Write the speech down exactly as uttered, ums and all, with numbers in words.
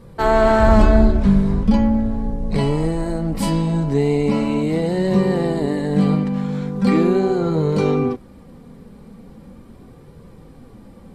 Into the end. Good.